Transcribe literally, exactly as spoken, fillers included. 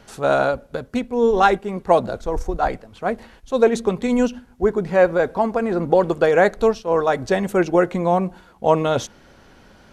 uh, people liking products or food items, right? So the list continues. We could have uh, companies and board of directors, or like Jennifer is working on, on uh,